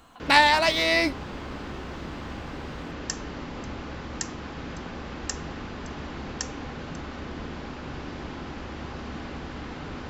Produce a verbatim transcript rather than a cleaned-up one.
แต่อะไรอีก